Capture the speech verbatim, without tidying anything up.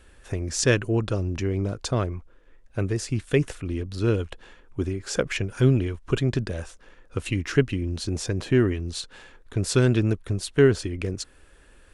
things said or done during that time, and this he faithfully observed, with the exception only of putting to death a few tribunes and centurions concerned in the conspiracy against